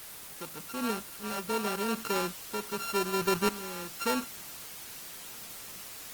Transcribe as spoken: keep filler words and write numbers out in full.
În al doilea rând că totul se le devine cel